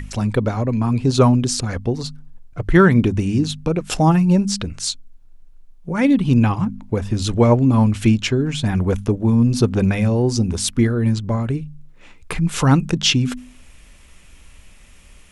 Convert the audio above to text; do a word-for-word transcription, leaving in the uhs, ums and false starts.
slink about among his own disciples, appearing to these but a flying instance. Why did he not, with his well-known features and with the wounds of the nails and the spear in his body, confront the chief